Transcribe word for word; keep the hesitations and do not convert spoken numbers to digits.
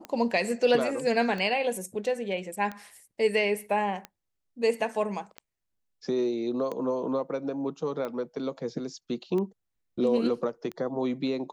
Como que a veces tú las dices Claro. de una manera y las escuchas y ya dices, ah, es de esta, de esta forma. Sí, uno, uno, uno aprende mucho realmente lo que es el speaking, lo, Ujú. lo practica muy bien